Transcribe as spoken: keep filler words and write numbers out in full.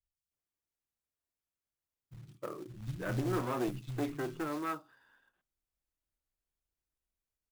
Ya bilmiyorum abi, ikisi de kötü ama